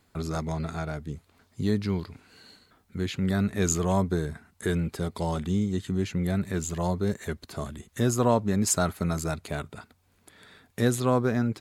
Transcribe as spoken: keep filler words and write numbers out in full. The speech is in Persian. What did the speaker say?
زبان عربی. یه جور بهش میگن اضراب انتقالی، یکی بهش میگن اضراب ابطالی. اضراب یعنی صرف نظر کردن. اضراب